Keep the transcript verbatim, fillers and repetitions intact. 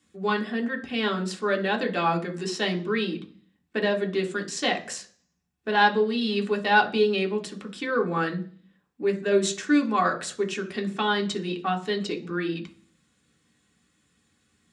one hundred pounds for another dog of the same breed, but of a different sex. But I believe, without being able to procure one, with those true marks which are confined to the authentic breed.